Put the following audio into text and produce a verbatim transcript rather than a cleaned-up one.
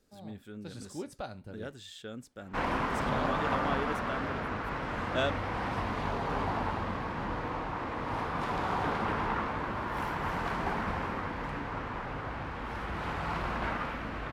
Das ist meine Freundin. Das ist ein gutes Bändchen? Ja, das ist ein schönes Bändchen. Ich habe mal jedes Bändchen. Ähm,